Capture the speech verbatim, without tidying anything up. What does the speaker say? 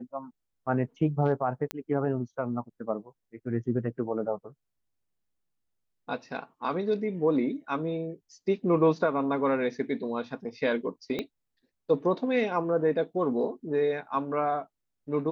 একদম মানে ঠিকভাবে পারফেক্টলি কিভাবে নুডলসটা রান্না করতে পারবো, একটু রেসিপিটা একটু বলে দাও তো। আচ্ছা, আমি যদি বলি, আমি স্টিক নুডলসটা রান্না করার রেসিপি তোমার সাথে শেয়ার করছি। তো প্রথমে আমরা যেটা করব, যে আমরা নুডলস